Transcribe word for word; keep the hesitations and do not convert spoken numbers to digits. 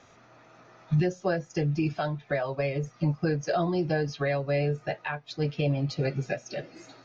This list of defunct railways includes only those railways that actually came into existence.